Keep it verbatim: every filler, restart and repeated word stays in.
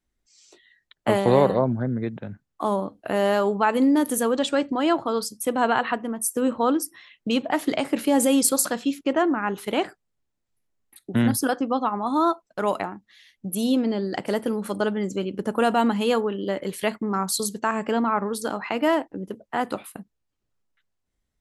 الخضار اه اه مهم جدا. اه آه، وبعدين تزودها شوية مية وخلاص، تسيبها بقى لحد ما تستوي خالص. بيبقى في الآخر فيها زي صوص خفيف كده مع الفراخ، وفي امم. نفس الوقت بيبقى طعمها رائع. دي من الأكلات المفضلة بالنسبة لي، بتاكلها بقى ما هي والفراخ مع الصوص بتاعها كده مع الرز أو حاجة، بتبقى تحفة.